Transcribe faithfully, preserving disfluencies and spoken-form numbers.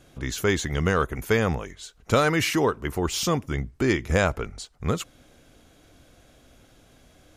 facing American families. Time is short before something big happens, and that's